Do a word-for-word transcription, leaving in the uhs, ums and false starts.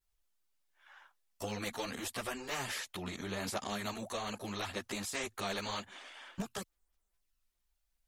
Kolmikon ystävä Nash tuli yleensä aina mukaan, kun lähdettiin seikkailemaan, mutta